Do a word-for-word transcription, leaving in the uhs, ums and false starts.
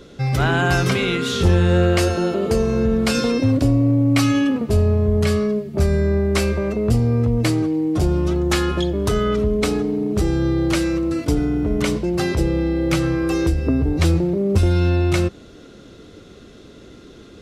My Michelle.